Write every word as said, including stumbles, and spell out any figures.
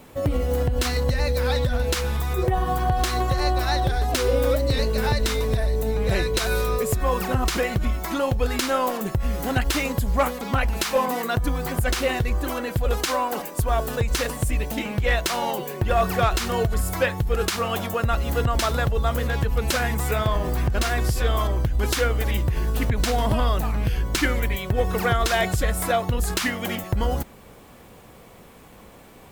It's Modown, baby, globally known. When I came to rock the microphone, I do it cause I can, they doing it for the throne. So I play chess to see the king get on. Y'all got no respect for the throne. You are not even on my level, I'm in a different time zone. And I've shown maturity, keep it one hundred, purity. Walk around like chest out, no security. Mo